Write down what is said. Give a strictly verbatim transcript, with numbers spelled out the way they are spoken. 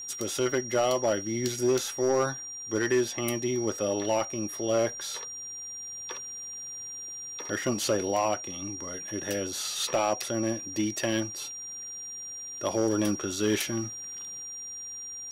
specific job I've used this for, but it is handy with a locking flex. I shouldn't say locking, but it has stops in it, detents to hold it in position.